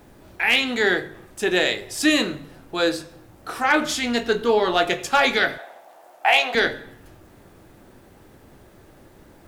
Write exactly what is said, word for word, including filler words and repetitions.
anger today. Sin was crouching at the door like a tiger. Anger.